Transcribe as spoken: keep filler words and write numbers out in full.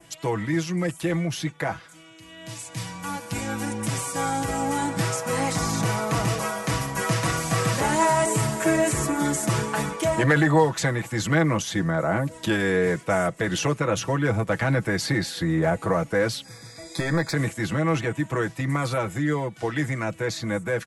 Στολίζουμε και μουσικά. Είμαι λίγο ξενυχτισμένος σήμερα και τα περισσότερα σχόλια θα τα κάνετε εσείς οι ακροατές, και είμαι ξενυχτισμένος γιατί προετοίμαζα δύο πολύ δυνατές συνεντεύξεις